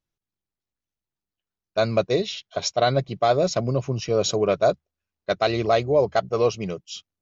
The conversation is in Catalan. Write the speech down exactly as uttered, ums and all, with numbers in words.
Tanmateix, estaran equipades amb una funció de seguretat que talli l'aigua al cap de dos minuts.